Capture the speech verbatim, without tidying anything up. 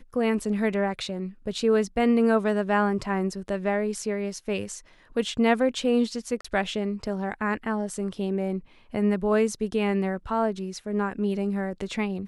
glance in her direction, but she was bending over the valentines with a very serious face, which never changed its expression till her Aunt Allison came in, and the boys began their apologies for not meeting her at the train.